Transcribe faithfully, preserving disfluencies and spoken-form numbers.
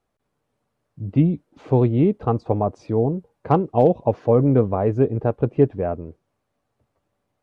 Die Fourier-Transformation kann auch auf folgende Weise interpretiert werden.